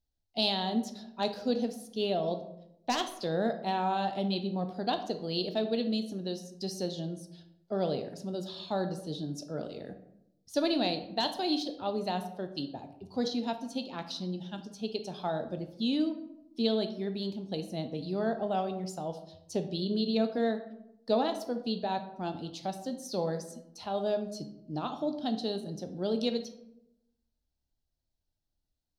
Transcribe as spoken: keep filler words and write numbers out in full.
And I could have scaled faster uh, and maybe more productively if I would have made some of those decisions earlier, some of those hard decisions earlier. So anyway, that's why you should always ask for feedback. Of course, you have to take action, you have to take it to heart, but if you feel like you're being complacent, that you're allowing yourself to be mediocre, go ask for feedback from a trusted source. Tell them to not hold punches and to really give it to